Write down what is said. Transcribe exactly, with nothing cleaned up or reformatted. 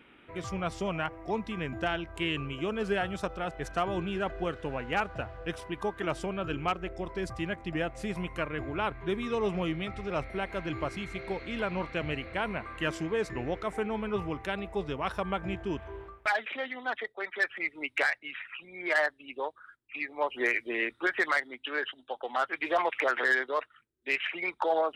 Es una zona continental que en millones de años atrás estaba unida a Puerto Vallarta. Explicó que la zona del Mar de Cortés tiene actividad sísmica regular debido a los movimientos de las placas del Pacífico y la norteamericana, que a su vez provoca fenómenos volcánicos de baja magnitud. Ahí sí hay una secuencia sísmica y sí ha habido sismos de, de, pues de magnitudes un poco más, digamos que alrededor de cinco